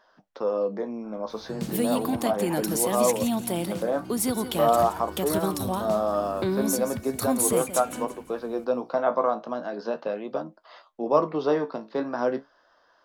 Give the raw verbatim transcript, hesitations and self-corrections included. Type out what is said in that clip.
بين مصاصين الدماء Veuillez contacter notre service clientèle au zéro quatre quatre-vingt-trois onze trente-sept. بتاعته برضه كويسه جدا، وكان عباره عن ثمانية اجزاء تقريبا. وبرضه زيه كان فيلم هاري